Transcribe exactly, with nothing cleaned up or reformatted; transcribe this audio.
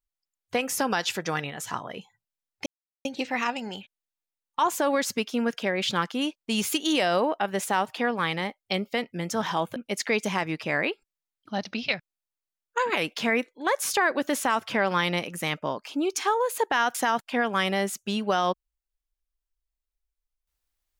Thanks so much for joining us, Holly. Thank you for having me. Also, we're speaking with Carrie Schnocke, the C E O of the South Carolina Infant Mental Health. It's great to have you, Carrie. Glad to be here. All right, Carrie, let's start with the South Carolina example. Can you tell us about South Carolina's Be Well?